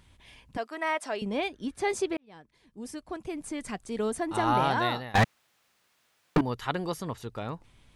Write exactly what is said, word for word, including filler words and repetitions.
더구나 저희는 이천십일 년 우수 콘텐츠 잡지로 선정되어 아, 뭐 다른 것은 없을까요?